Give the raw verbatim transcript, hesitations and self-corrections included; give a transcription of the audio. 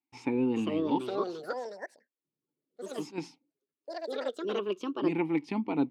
sede del sede negocio. Del negocio. Entonces, mi reflexión para mi reflexión para